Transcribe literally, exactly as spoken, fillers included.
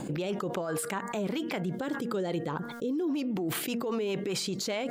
Wielkopolska è ricca di particolarità e nomi buffi come pescicè,